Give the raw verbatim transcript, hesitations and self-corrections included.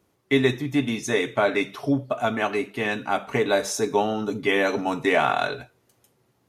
Il est utilisé par les troupes américaines après la Seconde Guerre mondiale.